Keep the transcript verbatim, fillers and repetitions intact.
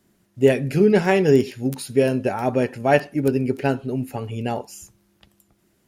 Der Grüne Heinrich wuchs während der Arbeit weit über den geplanten Umfang hinaus.